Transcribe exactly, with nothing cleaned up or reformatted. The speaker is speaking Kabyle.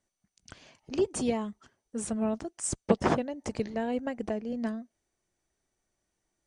Lidya, tzemreḍ ad d-tesewweḍ kra n tgella i Magdalena.